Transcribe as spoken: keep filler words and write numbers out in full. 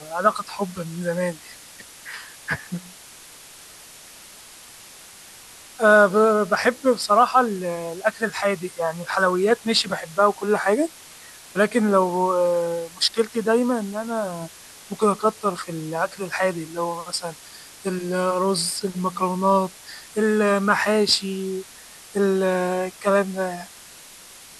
علاقة حب من زمان. أه ب- بحب بصراحة ال- الأكل الحادق، يعني الحلويات ماشي بحبها وكل حاجة، ولكن لو أه مشكلتي دايما إن أنا ممكن أكتر في الأكل الحادق، اللي هو مثلا الرز، المكرونات، المحاشي، ال- الكلام ده.